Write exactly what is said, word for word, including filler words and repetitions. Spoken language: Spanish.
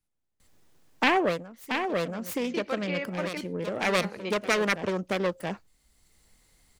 Ah, bueno, sí, Ah, yo bueno, también he sí, Sí, comido yo también he porque, comido porque, chigüiro. A ver, yo te hago una pregunta loca.